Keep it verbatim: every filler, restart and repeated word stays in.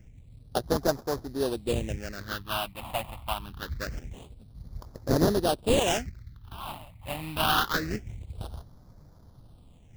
I think I'm supposed to deal with Damon when I have uh, the type of farming like that. And then we got Taylor, and uh, are you...